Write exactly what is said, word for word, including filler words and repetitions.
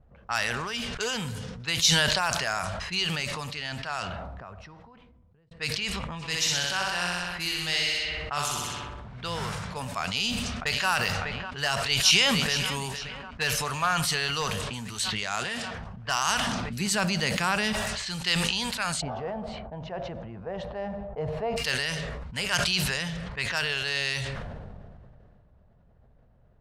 aerului în vecinătatea firmei Continental Cauciucuri, respectiv în vecinătatea firmei Azur. Două companii pe care le apreciem pentru performanțele lor industriale, dar vis-a-vis de care suntem intransigenți în ceea ce privește efectele negative pe care le